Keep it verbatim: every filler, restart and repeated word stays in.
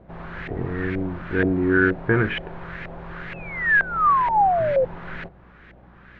and then you're finished.